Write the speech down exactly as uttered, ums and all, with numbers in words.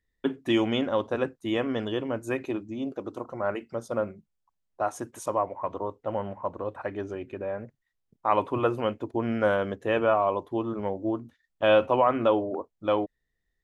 غبت يومين او ثلاث ايام من غير ما تذاكر، دي انت بتراكم عليك مثلا بتاع ست سبع محاضرات، ثمان محاضرات، حاجة زي كده يعني. على طول لازم أن تكون آه، متابع، على طول موجود. آه، طبعا لو لو